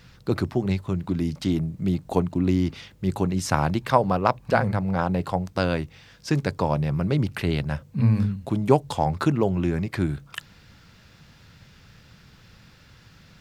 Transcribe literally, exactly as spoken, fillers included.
ก็คือพวกนี้คนกุลีจีนมีคนกุลีมีคนอีสานที่เข้ามารับจ้างทำงานในคลองเตยซึ่งแต่ก่อนเนี่ยมันไม่มีเครนนะคุณยกของขึ้นลงเรือนี่คือ